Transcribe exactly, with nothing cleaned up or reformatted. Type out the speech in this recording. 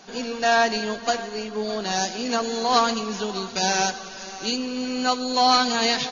إِلَّا لِيُقَرِّبُونَا إِلَى اللَّهِ زُلْفَىٰ إِنَّ اللَّهَ يَحْكُمُ